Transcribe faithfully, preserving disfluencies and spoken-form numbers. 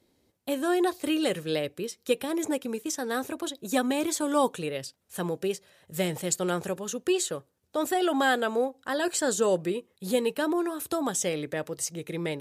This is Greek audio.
Εδώ ένα θρίλερ βλέπεις και κάνεις να κοιμηθείς σαν άνθρωπος για μέρες ολόκληρες. Θα μου πεις, δεν θες τον άνθρωπό σου πίσω? Τον θέλω, μάνα μου, αλλά όχι σαν ζόμπι. Γενικά μόνο αυτό μας έλειπε από τη συγκεκριμένη